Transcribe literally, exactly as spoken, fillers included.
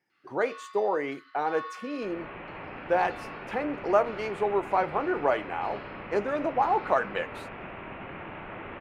Great story on a team that's ten, eleven games over five hundred right now, and they're in the wild card mix.